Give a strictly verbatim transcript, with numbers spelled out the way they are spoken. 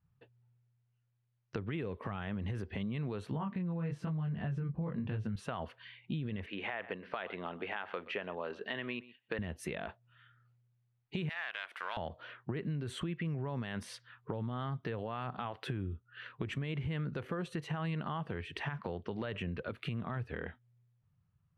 The real crime, in his opinion, was locking away someone as important as himself, even if he had been fighting on behalf of Genoa's enemy, Venezia. He had, after all, written the sweeping romance Roman de Roi Arthur, which made him the first Italian author to tackle the legend of King Arthur.